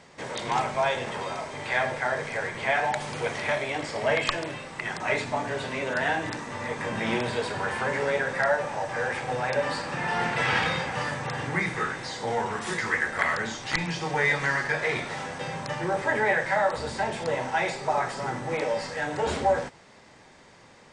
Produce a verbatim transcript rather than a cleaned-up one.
Modified into a cattle car to carry cattle with heavy insulation and ice bunkers in either end. It could be used as a refrigerator cart, all perishable items. Reefers, or refrigerator cars, changed the way America ate. The refrigerator car was essentially an ice box on wheels, and this worked